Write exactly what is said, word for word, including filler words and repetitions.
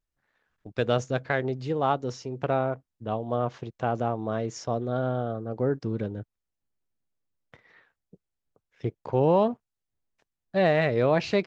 um pedaço da carne de lado, assim, pra dar uma fritada a mais só na, na gordura, né? Ficou. É, eu achei